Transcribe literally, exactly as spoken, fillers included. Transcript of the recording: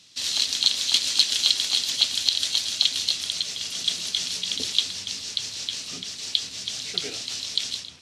Should be enough.